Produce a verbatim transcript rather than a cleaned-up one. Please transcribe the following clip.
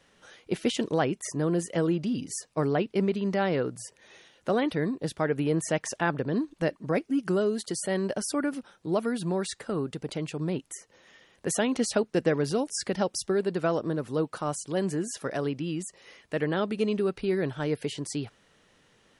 efficient lights known as L E Ds, or light-emitting diodes. The lantern is part of the insect's abdomen that brightly glows to send a sort of lover's Morse code to potential mates. The scientists hope that their results could help spur the development of low-cost lenses for L E Ds that are now beginning to appear in high-efficiency